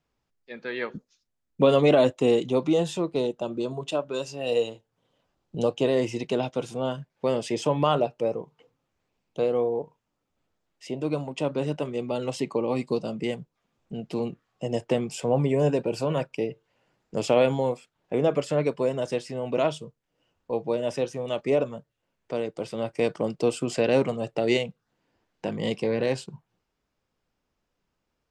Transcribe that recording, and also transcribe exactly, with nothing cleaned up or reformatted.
siento yo. Bueno, mira, este, yo pienso que también muchas veces no quiere decir que las personas, bueno, sí son malas, pero, pero siento que muchas veces también va en lo psicológico también. Tú- en este, somos millones de personas que no sabemos, hay una persona que puede nacer sin un brazo o puede nacer sin una pierna, pero hay personas que de pronto su cerebro no está bien. También hay que ver eso.